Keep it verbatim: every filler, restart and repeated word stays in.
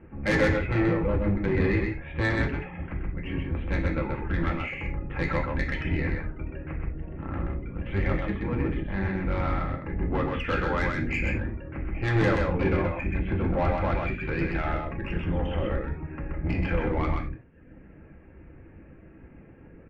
A X eleven B eight standard, which is the standard that will pretty much take off next year. Uh, let's see how simple it is, and uh, it will work straight away in the machine. Here we have a lid off. You can see the Wi-Fi six E card, which is also Intel one.